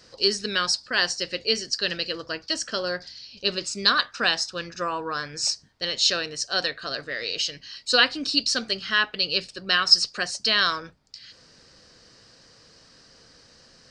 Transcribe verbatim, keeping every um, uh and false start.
Is the mouse pressed? If it is, it's going to make it look like this color. If it's not pressed when draw runs, then it's showing this other color variation. So I can keep something happening if the mouse is pressed down.